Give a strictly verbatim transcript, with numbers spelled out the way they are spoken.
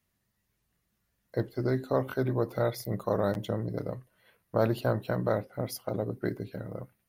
ابتدای کار خیلی با ترس این کار رو انجام میدادم ولی کم کم بر ترس غلبه پیدا کردم.